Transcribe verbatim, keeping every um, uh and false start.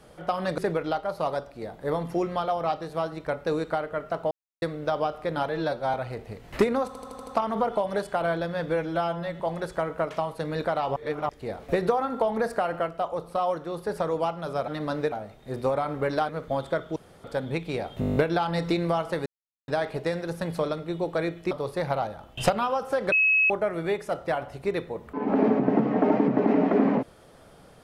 ने बिरला का स्वागत किया एवं फूलमाला और आतिशबाजी करते हुए कार्यकर्ता कांग्रेस जिंदाबाद के नारे लगा रहे थे। तीनों स्थानों पर कांग्रेस कार्यालय में बिरला ने कांग्रेस कार्यकर्ताओं से मिलकर आभार किया। इस दौरान कांग्रेस कार्यकर्ता उत्साह और जोश से सरोवर नजर आने मंदिर आए। इस दौरान बिरला में पहुंचकर पूजा अर्चन भी किया। बिरला ने तीन बार से विधायक हितेंद्र सिंह सोलंकी को करीब तीन से हराया। सनावद से रिपोर्टर विवेक सत्यार्थी की रिपोर्ट।